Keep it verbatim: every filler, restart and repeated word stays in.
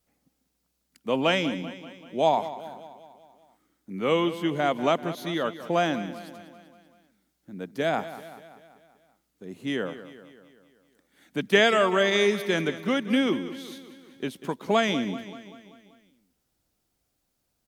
The lame walk, and those who have leprosy are cleansed, and the deaf, they hear. The dead are raised, and the good news is proclaimed